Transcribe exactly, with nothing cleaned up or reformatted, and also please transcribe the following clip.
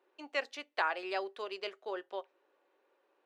intercettare gli autori del colpo.